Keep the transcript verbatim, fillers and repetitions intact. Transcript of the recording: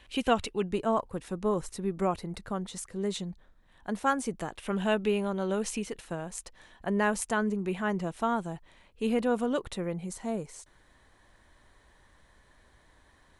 She thought it would be awkward for both to be brought into conscious collision, and fancied that, from her being on a low seat at first, and now standing behind her father, he had overlooked her in his haste.